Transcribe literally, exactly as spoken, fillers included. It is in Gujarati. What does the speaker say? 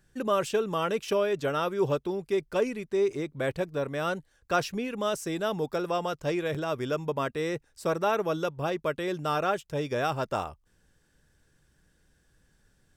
ફિલ્ડ માર્શલ માણેકશૉએ જણાવ્યું હતું કે કઈ રીતે એક બેઠક દરમિયાન કાશ્મીરમાં સેના મોકલવામાં થઈ રહેલા વિલંબ માટે સરદાર વલ્લભભાઈ પટેલ નારાજ થઈ ગયા હતા.